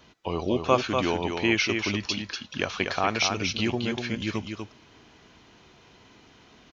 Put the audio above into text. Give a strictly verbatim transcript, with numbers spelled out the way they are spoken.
Europa für die europäische Politik, die afrikanischen Regierungen für ihre